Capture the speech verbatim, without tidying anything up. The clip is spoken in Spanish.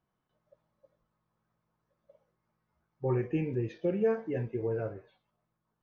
Boletín de Historia y Antigüedades.